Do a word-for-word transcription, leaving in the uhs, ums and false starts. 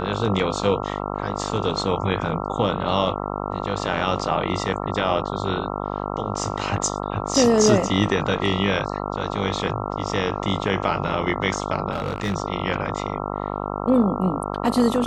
就是你有时候开车的时候会很困，然后你就想要找一些比较就是动次打次、刺激一点的音乐，所以就会选一些 D J 版啊、remix 版啊的电子音乐来听。嗯嗯，它其实就是